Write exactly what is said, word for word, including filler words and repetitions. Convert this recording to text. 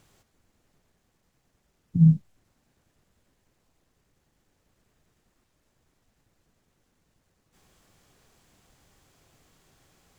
嗯